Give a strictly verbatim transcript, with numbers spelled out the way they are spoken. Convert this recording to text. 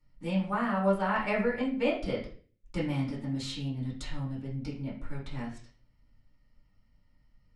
Then why was I ever invented? Demanded the machine in a tone of indignant protest.